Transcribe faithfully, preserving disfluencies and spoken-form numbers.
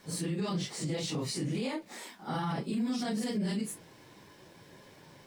с ребеночка, сидящего в седле, им нужно обязательно добиться